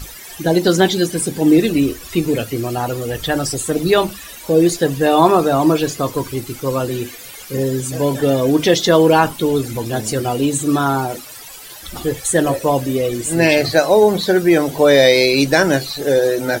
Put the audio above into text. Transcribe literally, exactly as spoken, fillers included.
Da li to znači da ste se pomirili, figurativno naravno rečeno, sa Srbijom, koju ste veoma, veoma žestoko kritikovali zbog učešća u ratu, zbog nacionalizma, ksenofobije i sl. Ne, sa ovom Srbijom koja je i danas na